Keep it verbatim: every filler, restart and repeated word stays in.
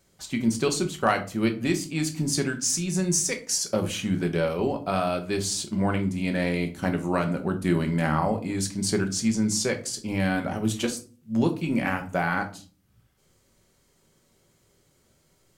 You can still subscribe to it. This is considered season six of Shoe the Dough. Uh, this Morning D N A kind of run that we're doing now is considered season six. And I was just looking at that